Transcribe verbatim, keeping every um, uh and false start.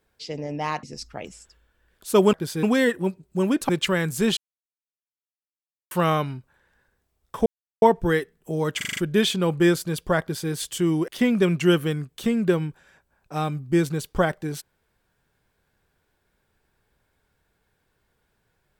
and that is Jesus Christ. So when we're when, when we talk the transition from corporate or traditional business practices to kingdom-driven, kingdom um, business practice,